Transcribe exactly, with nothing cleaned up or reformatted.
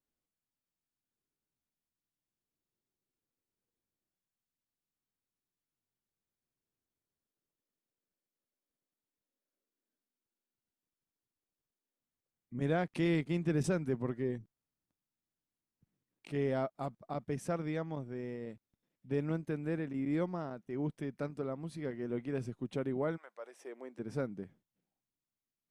Mirá, qué, qué interesante, porque que a, a- a pesar, digamos, de, de no entender el idioma, te guste tanto la música que lo quieras escuchar igual, me parece muy interesante.